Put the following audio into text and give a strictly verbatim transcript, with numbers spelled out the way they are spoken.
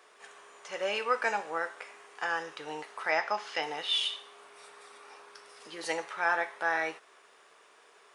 Today we're going to work on doing crackle finish using a product by